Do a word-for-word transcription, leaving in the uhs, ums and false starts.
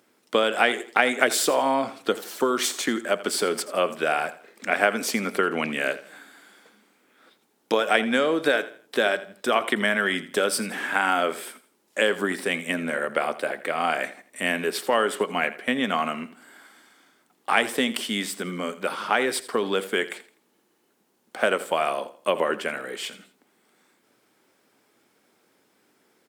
But I, I, I saw the first two episodes of that. I haven't seen the third one yet. But I know that that documentary doesn't have everything in there about that guy. And as far as what my opinion on him, I think he's the mo- the highest prolific pedophile of our generation.